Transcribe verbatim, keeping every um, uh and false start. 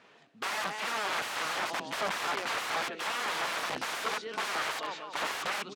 Bad funeral songs, legitimate songs,